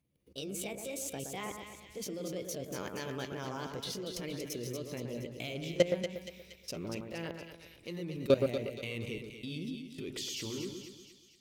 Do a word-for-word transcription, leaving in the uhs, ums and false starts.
insect like that, just a little bit, so it's not, not, not, not a lot, but just a little tiny bit, so there's a little tiny bit of an edge there, something like that. And then we can go ahead and hit E to extrude.